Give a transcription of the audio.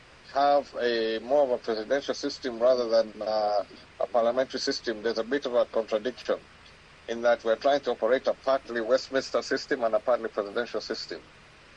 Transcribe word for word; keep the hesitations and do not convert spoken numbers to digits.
have a more of a presidential system rather than uh, a parliamentary system, there's a bit of a contradiction in that we're trying to operate a partly Westminster system and a partly presidential system.